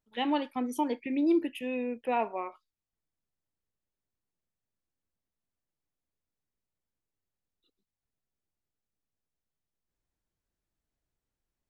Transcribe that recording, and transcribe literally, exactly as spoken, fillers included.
Vraiment les conditions les plus minimes que tu peux avoir.